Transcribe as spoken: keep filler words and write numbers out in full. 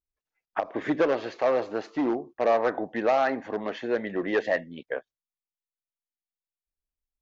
Aprofita les estades d'estiu per a recopilar informació de minories ètniques.